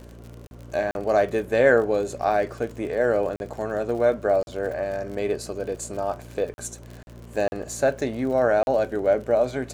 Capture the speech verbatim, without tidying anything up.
And what I did there was I clicked the arrow in the corner of the web browser and made it so that it's not fixed. Then set the U R L of your web browser to